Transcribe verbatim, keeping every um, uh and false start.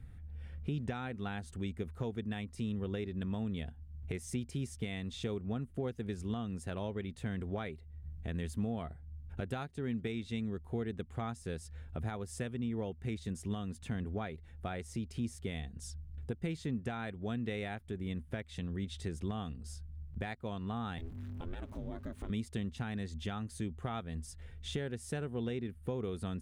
He died last week of COVID nineteen related pneumonia. His C T scan showed one-fourth of his lungs had already turned white, and there's more. A doctor in Beijing recorded the process of how a seventy-year-old patient's lungs turned white via C T scans. The patient died one day after the infection reached his lungs. Back online, a medical worker from eastern China's Jiangsu province shared a set of related photos on